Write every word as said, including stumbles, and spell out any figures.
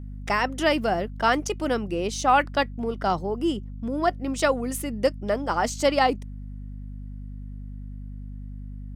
Cab driver ಕಾಂಚೀಪುರಂಗೆ shortcut ಮೂಲ್ಕ ಹೋಗಿ ಮೂವತ್ತು ನಿಮ್ಷ ಉಳ್ಸಿದ್ದಕ್ ನಂಗ್ ಆಶ್ಚರ್ಯ ಆಯ್ತು!